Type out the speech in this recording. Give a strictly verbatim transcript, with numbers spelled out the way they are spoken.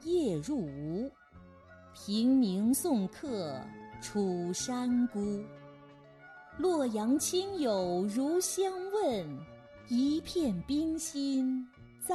夜入吴，平明送客楚山孤。洛阳亲友如相问，一片冰心